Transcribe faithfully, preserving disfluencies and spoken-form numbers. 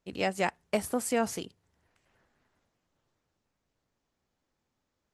Dirías ya, esto sí o sí.